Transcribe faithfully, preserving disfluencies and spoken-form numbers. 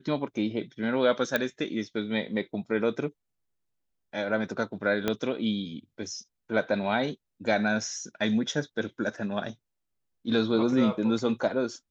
último porque dije, primero voy a pasar este y después me, me compro el otro. Ahora me toca comprar el otro y pues plata no hay, ganas hay muchas, pero plata no hay. Y los No, juegos de pero ¿a Nintendo son poco? caros.